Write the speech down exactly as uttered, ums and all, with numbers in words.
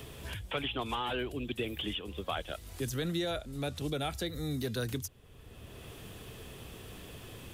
völlig normal, unbedenklich und so weiter. Jetzt, wenn wir mal drüber nachdenken, ja, da gibt's